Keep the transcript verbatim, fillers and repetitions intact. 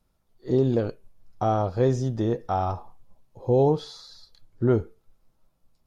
Il a résidé à Haute le.